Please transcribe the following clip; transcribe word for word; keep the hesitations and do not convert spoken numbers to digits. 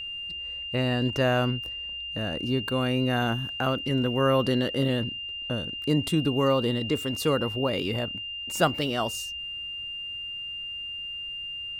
and um, uh, you're going uh, out in the world in a, in a uh, into the world in a different sort of way. You have something else